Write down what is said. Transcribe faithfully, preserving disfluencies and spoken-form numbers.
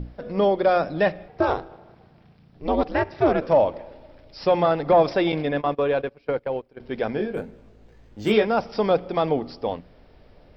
några lätta, något lätt företag som man gav sig in i när man började försöka återuppbygga muren. Genast så mötte man motstånd.